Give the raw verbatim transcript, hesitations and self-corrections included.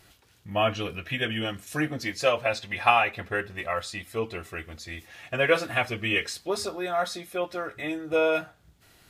modulate the P W M frequency itself has to be high compared to the R C filter frequency, and there doesn't have to be explicitly an R C filter in the